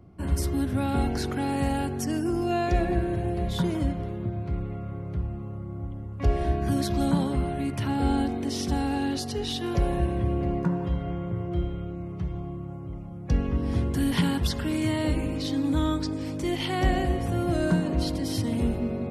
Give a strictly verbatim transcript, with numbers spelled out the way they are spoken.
That's what rocks cry out to worship, whose glory taught the stars to shine. Perhaps creation longs to have the words to sing.